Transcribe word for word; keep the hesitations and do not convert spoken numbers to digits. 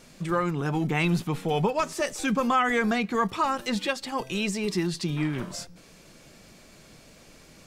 drone level games before, but what sets Super Mario Maker apart is just how easy it is to use.